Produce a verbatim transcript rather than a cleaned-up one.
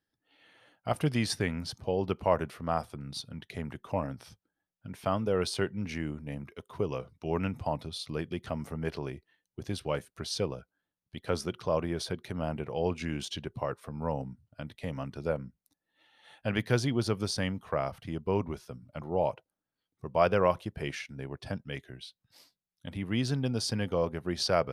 After these things Paul departed from Athens, and came to Corinth, and found there a certain Jew named Aquila, born in Pontus, lately come from Italy, with his wife Priscilla, because that Claudius had commanded all Jews to depart from Rome, and came unto them. And because he was of the same craft, he abode with them, and wrought, for by their occupation they were tent makers. And he reasoned in the synagogue every Sabbath,